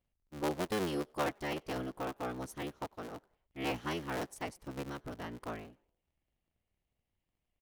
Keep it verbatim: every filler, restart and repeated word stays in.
বহুতো নিয়োগকৰ্তাই তেওঁলোকৰ কৰ্মচাৰীসকলক ৰেহাই হাৰত স্বাস্থ্য বীমা প্ৰদান কৰে।